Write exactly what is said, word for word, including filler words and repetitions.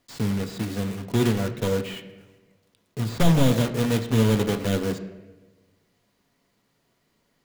seen this season, including our coach. In some ways, it makes me a little bit nervous.